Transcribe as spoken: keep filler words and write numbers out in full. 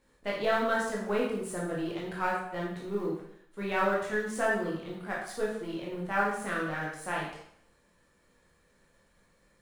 That yell must have wakened somebody and caused them to move, for Yowler turned suddenly and crept swiftly and without a sound out of sight.